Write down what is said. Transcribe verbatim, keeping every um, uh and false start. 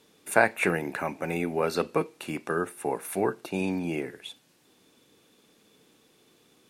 Manufacturing company was a bookkeeper for fourteen years.